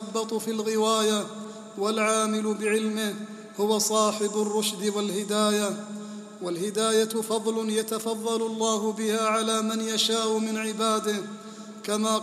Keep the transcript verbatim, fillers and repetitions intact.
يتخبط في الغواية والعامل بعلمه هو صاحب الرشد والهداية. والهداية فضل يتفضل الله بها على من يشاء من عباده، كما